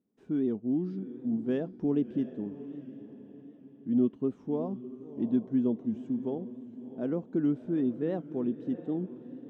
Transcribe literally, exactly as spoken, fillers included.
feu est rouge ou vert pour les piétons. Une autre fois, et de plus en plus souvent, alors que le feu est vert pour les piétons,